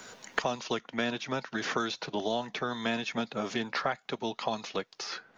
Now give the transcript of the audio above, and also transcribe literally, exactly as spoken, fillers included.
Conflict management refers to the long-term management of intractable conflicts.